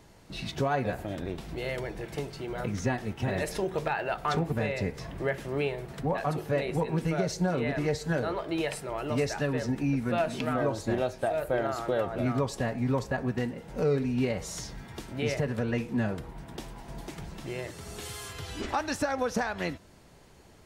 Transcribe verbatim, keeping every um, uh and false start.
She's tried it. Definitely. Yeah, went to Tinchy, man. Exactly, Kenneth. Let's talk about the unfair talk about it. refereeing. What that unfair? What with the, the yes no? Yeah. With the yes no? No, not the yes no. I lost the yes that no wasn't even. You lost that. You lost that fair and square. No, no, you no. lost that. You lost that with an early yes yeah. instead of a late no. Yeah. Understand what's happening.